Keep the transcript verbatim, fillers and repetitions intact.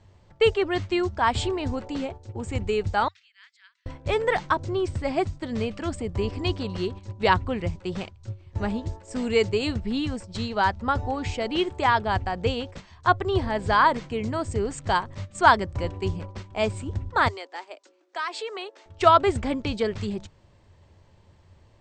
व्यक्ति की मृत्यु काशी में होती है, उसे देवताओं के राजा इंद्र अपनी सहस्त्र नेत्रों से देखने के लिए व्याकुल रहते हैं। वहीं सूर्य देव भी उस जीवात्मा को शरीर त्याग आता देख अपनी हजार किरणों से उसका स्वागत करते हैं। ऐसी मान्यता है। काशी में चौबीस घंटे जलती है